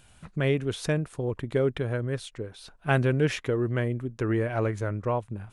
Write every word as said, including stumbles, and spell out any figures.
maid was sent for to go to her mistress, and Anushka remained with Daria Alexandrovna.